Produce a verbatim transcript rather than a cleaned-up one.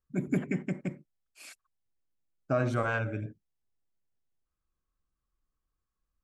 Tá joia, Evelyn.